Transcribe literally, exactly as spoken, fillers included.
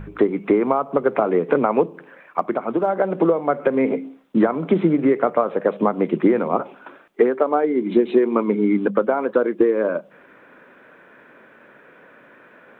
තේමාත්මක තලයට. නමුත් අපිට හඳුනා ගන්න පුළුවන් මට්ටමේ යම් කිසි විදිහේ කතා සැකස්මක් මේකේ තියෙනවා. ඒ තමයි විශේෂයෙන්ම මෙහි ඉන්න ප්‍රධාන චරිතය